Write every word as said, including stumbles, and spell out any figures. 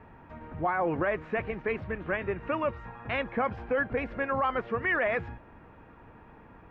While Reds second baseman Brandon Phillips and Cubs third baseman Aramis Ramirez